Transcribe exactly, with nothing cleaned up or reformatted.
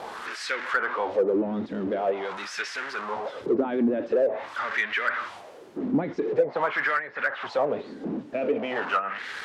is so critical for the long-term value of these systems, and we'll, we'll dive into that today. I hope you enjoy. Mike, thanks so much for joining us at Experts Only. Happy to be here, John.